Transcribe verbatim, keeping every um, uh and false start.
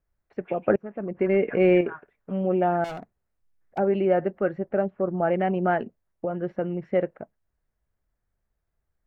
Se puede aparecer, también tiene eh, como la habilidad de poderse transformar en animal cuando están muy cerca.